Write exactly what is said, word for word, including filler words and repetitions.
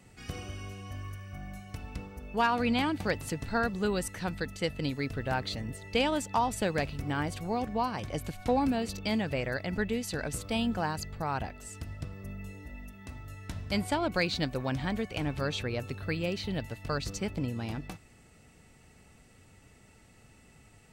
While renowned for its superb Lewis Comfort Tiffany reproductions, Dale is also recognized worldwide as the foremost innovator and producer of stained glass products. In celebration of the one hundredth anniversary of the creation of the first Tiffany lamp,